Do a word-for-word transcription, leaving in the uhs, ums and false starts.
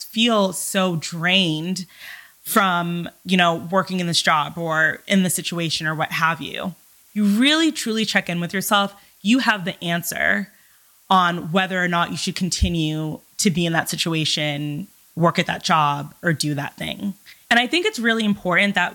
feel so drained from, you know, working in this job or in the situation or what have you. You really, truly check in with yourself. You have the answer on whether or not you should continue to be in that situation, work at that job, or do that thing. And I think it's really important that